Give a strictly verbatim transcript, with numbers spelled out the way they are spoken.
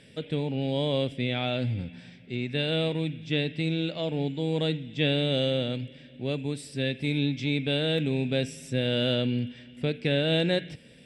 الرافعة إذا رجت الأرض رجا وبست الجبال بسا فكانت